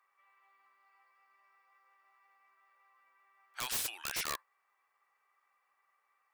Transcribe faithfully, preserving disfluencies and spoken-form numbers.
How foolish are